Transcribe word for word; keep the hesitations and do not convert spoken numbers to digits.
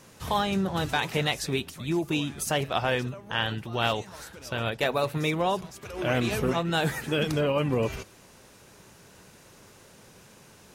Time I'm back here next week, you'll be safe at home and well. So uh, get well from me, Rob. And for, oh no. no, no, I'm Rob.